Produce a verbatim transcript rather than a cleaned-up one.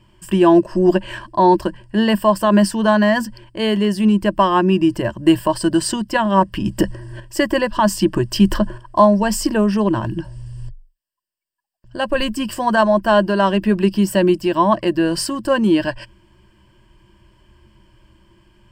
conflit en cours entre les forces armées soudanaises et les unités paramilitaires des forces de soutien rapide. C'étaient les principaux titres. En voici le journal. La politique fondamentale de la République islamique d'Iran est de soutenir